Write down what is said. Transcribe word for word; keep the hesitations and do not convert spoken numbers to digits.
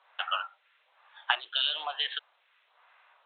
आणि कलर मध्ये